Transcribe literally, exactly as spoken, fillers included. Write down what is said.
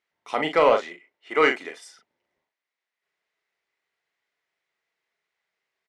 上川路博之です。